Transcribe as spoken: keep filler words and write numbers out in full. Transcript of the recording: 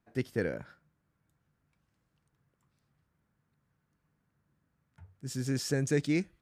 ってきてる。This is his 戦績